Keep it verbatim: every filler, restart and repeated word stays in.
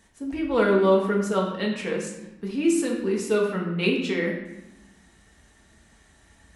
Some people are low from self-interest, but he's simply so from nature.